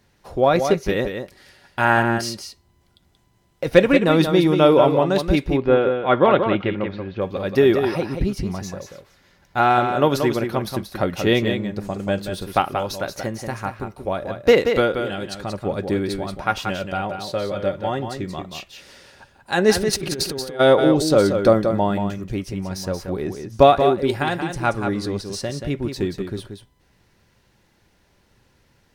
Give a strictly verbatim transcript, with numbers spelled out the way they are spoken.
quite, quite a, bit. a bit. And, and if anybody, if anybody knows, knows me, you'll know I'm one of those people, people that, ironically, given obviously the job that I do, I hate repeating myself. Um, and obviously, and obviously when, it comes, when it comes to coaching, coaching and the fundamentals of fat loss, that tends to happen quite a bit. But, you know, it's kind of what I do, it's what I'm passionate about, so I don't mind too much. And this particular story I also don't mind repeating myself with, but it would be handy to have a resource to send people to, because